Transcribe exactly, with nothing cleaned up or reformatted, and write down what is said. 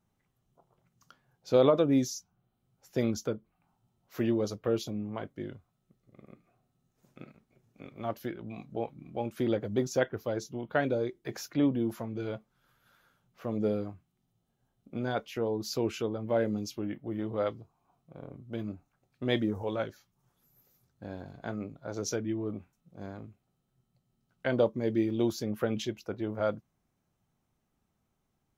So a lot of these things that for you as a person might be not feel, won't feel like a big sacrifice, it will kind of exclude you from the from the natural social environments where you, where you have uh, been maybe your whole life. Uh, and as I said, you would um, end up maybe losing friendships that you've had